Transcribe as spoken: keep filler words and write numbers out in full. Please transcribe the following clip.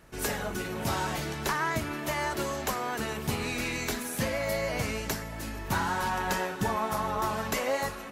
Tell me why I never wanna hear you say I want it.